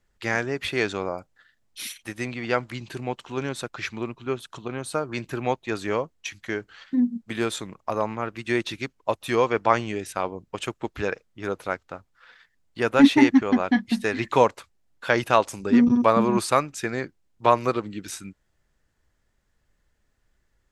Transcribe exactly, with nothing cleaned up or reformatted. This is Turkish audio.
Genelde hep şey yazıyorlar. Dediğim gibi, ya winter mod kullanıyorsa, kış modunu kullanıyorsa, kullanıyorsa winter mod yazıyor. Çünkü Hı hı. biliyorsun adamlar videoya çekip atıyor ve banyo hesabın. O çok popüler Euro Truck'ta. Ya da şey yapıyorlar işte, record, kayıt altındayım. Bana Hmm. vurursan seni banlarım gibisin.